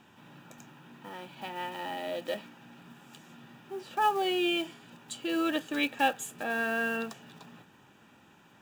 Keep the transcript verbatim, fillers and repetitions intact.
I had, it was probably two to three cups of